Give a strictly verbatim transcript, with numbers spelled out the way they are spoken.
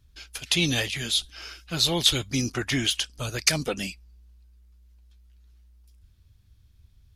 for teenagers has also been produced by the company.